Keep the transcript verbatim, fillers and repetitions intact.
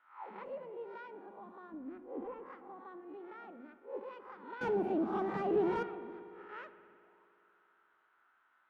แล้วที่มันบินได้มันคือตัวปลอมนะใช่ค่ะตัวปลอมมันบินได้นะใช่ค่ะบ้านสิ่งของอะไรบินได้